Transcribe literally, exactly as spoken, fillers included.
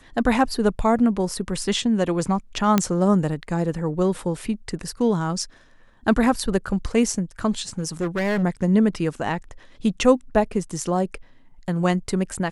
and perhaps with a pardonable superstition that it was not chance alone that had guided her wilful feet to the schoolhouse, and perhaps with a complacent consciousness of the rare magnanimity of the act, he choked back his dislike and went to McSnack.